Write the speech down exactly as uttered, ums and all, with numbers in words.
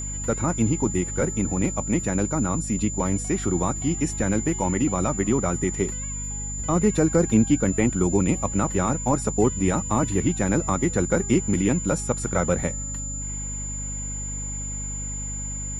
तथा इन्हीं को देखकर इन्होंने अपने चैनल का नाम सीजी क्वाइंस से शुरुआत की। इस चैनल पे कॉमेडी वाला वीडियो डालते थे। आगे चलकर इनकी कंटेंट लोगों ने अपना प्यार और सपोर्ट दिया। आज यही चैनल आगे चलकर एक मिलियन प्लस सब्सक्राइबर है।